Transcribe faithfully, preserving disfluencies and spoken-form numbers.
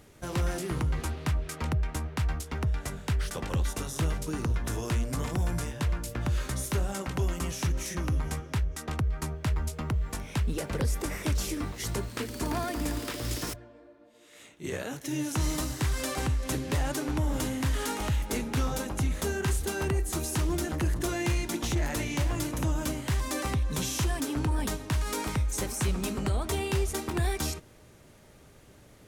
Говорю, что просто забыл твой номер. С тобой не шучу. Я просто хочу, чтоб ты понял. Я отвезу тебя домой, и город тихо растворится в сумерках твоей печали. Я не твой, еще не мой, совсем немного и заплачь.